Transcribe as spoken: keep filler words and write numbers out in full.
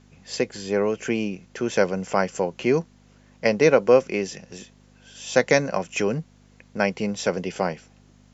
six Zero three two seven five four Q and Date of birth IS Second of June nineteen seventy five